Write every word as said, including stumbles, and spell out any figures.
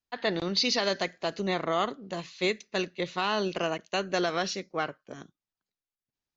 Aquest anunci s'ha detectat un error de fet pel que fa al redactat de la base quarta.